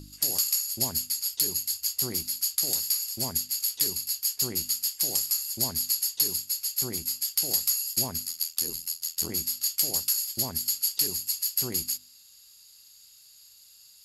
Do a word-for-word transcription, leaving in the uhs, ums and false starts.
four, one, two, three, four, one, two, three, four, one, two, three, four, one, two, three, four, one, two, three.